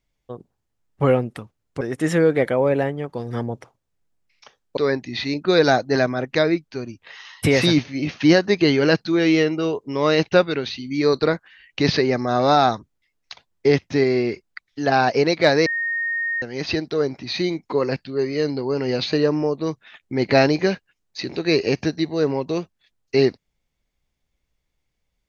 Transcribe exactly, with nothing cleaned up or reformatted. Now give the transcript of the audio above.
Pronto. Pues estoy seguro que acabó el año con una moto. veinticinco de la, de la marca Victory. Sí, Sí, esa. fí- fíjate que yo la estuve viendo, no esta, pero sí vi otra que se llamaba este, la N K D, también es ciento veinticinco, la estuve viendo, bueno, ya serían motos mecánicas. Siento que este tipo de motos, eh,